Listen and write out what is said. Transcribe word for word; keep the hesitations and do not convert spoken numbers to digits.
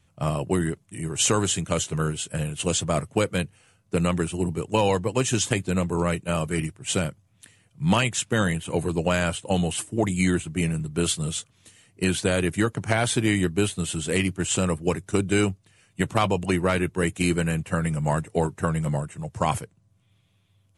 uh, where you're, you're servicing customers and it's less about equipment, the number is a little bit lower. But let's just take the number right now of eighty percent. My experience over the last almost forty years of being in the business is that if your capacity of your business is eighty percent of what it could do, you're probably right at break even and turning a mar- or turning a marginal profit.